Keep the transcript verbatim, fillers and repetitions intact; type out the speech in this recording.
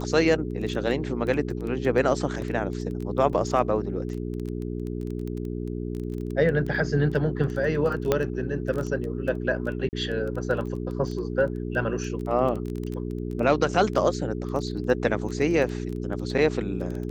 شخصيًا اللي شغالين في مجال التكنولوجيا بقينا أصلًا خايفين على نفسنا، الموضوع بقى صعب أوي دلوقتي. أيوه، إن أنت حاسس إن أنت ممكن في أي وقت وارد إن أنت مثلًا يقولوا لك لأ ما لكش مثلًا في التخصص ده، لا ما لوش شغل. آه، فلو دخلت أصلًا التخصص ده التنافسية في التنافسية في ال